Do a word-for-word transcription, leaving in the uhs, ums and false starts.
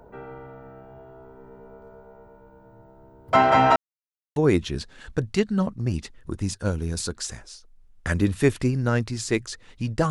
voyages, but did not meet with his earlier success, and in fifteen ninety-six he died